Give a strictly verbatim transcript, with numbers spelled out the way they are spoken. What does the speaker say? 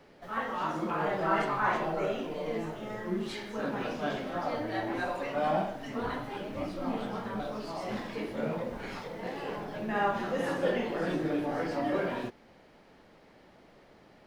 I lost my, my Bible thing is in where my teacher did that. Well, I think this one is what I'm supposed to send to you. No, this is the new version.